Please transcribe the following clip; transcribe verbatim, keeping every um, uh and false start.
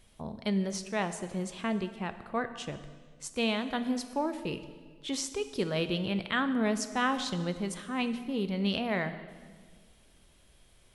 in the stress of his handicapped courtship, stand on his forefeet, gesticulating in amorous fashion with his hind feet in the air.